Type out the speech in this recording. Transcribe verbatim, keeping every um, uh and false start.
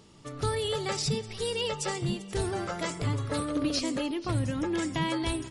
কৈলাসে ফিরে চলে তো কাঠা বিষাদের বরণ ডালায়।